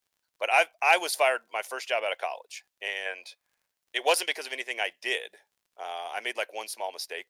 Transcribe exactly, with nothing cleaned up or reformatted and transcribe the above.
But I I was fired my first job out of college, and it wasn't because of anything I did. Uh, I made like one small mistake